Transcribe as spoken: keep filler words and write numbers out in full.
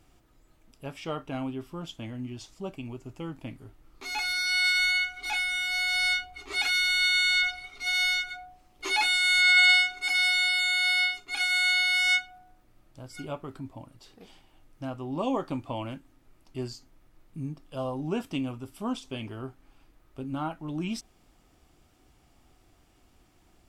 F sharp down with your first finger, and you're just flicking with the third finger. That's the upper component. Now the lower component is a lifting of the first finger, but not releasing.